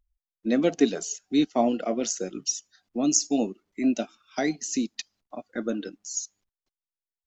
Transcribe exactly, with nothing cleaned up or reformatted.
Nevertheless, we found ourselves once more in the high seat of abundance.